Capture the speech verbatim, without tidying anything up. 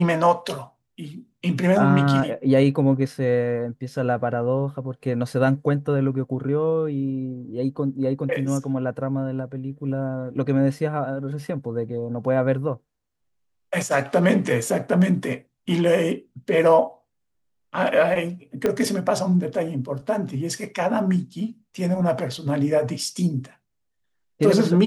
imprimen otro y imprimen un Ah, Mickey. y ahí como que se empieza la paradoja porque no se dan cuenta de lo que ocurrió y, y ahí, con- y ahí continúa Es, como la trama de la película, lo que me decías ah, recién, pues de que no puede haber dos. exactamente, exactamente. Y le, pero hay- creo que se me pasa un detalle importante y es que cada Mickey tiene una personalidad distinta. Tiene Entonces, perso-